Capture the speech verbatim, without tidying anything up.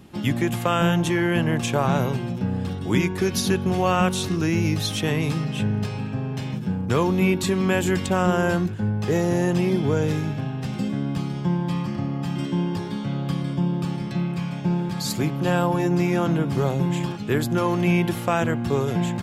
You could find your inner child. We could sit and watch the leaves change. No need to measure time anyway. Sleep now in the underbrush. There's no need to fight or push.